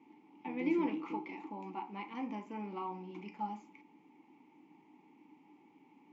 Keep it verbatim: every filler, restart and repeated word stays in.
I really want to cook at home but my aunt doesn't allow me because